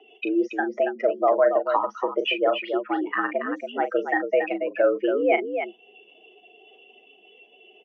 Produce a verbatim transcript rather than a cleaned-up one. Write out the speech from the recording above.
do something to lower the cost of the G L P one agonists like Ozempic and Wegovy, and